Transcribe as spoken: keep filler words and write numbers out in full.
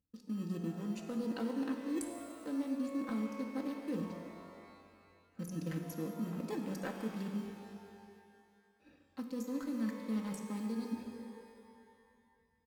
nicht nur jeden Wunsch von den Augen abließ, sondern diesen Augenblick war erfüllt. Wo sind ihre Zoten weiter bloß abgeblieben? Auf der Suche nach Claras Freundinnen